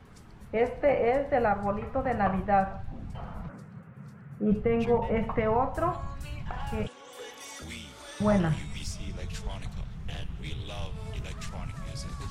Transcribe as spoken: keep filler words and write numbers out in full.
Este es del arbolito de Navidad. Y tengo este otro que buena.